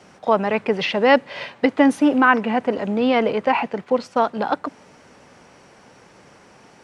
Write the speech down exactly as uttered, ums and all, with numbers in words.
ومراكز الشباب بالتنسيق مع الجهات الأمنية لإتاحة الفرصة لأكبر